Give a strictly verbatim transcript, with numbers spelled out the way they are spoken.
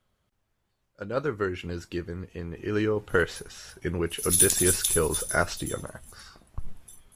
Another version is given in "Iliou Persis", in which Odysseus kills Astyanax.